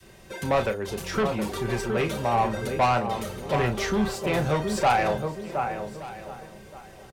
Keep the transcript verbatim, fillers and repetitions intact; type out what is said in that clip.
Mother is a tribute to his late mom, Bonnie, and in true Stanhope style.